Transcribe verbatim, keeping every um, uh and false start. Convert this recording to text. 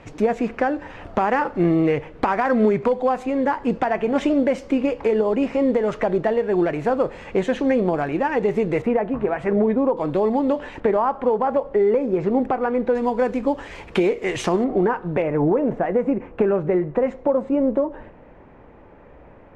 amnistía fiscal para mm, pagar muy poco a Hacienda y para que no se investigue el origen de los capitales regularizados. Eso es una inmoralidad, es decir, decir aquí que va a ser muy duro con todo el mundo, pero ha aprobado leyes en un Parlamento democrático que eh, son una vergüenza, es decir, que los del tres por ciento